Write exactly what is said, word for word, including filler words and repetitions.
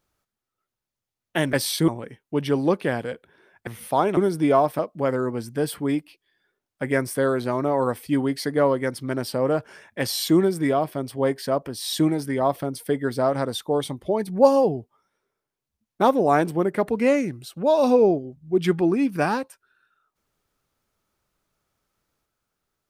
And as soon would you look at it, and finally, as the off up, whether it was this week against Arizona or a few weeks ago against Minnesota, as soon as the offense wakes up, as soon as the offense figures out how to score some points, whoa, now the Lions win a couple games. Whoa, would you believe that?